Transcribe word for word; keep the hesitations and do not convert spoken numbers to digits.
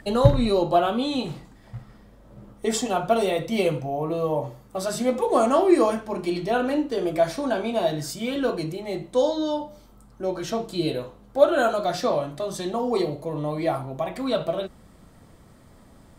Es novio, para mí, es una pérdida de tiempo, boludo. O sea, si me pongo de novio es porque literalmente me cayó una mina del cielo que tiene todo lo que yo quiero. Por ahora no cayó, entonces no voy a buscar un noviazgo. ¿Para qué voy a perder?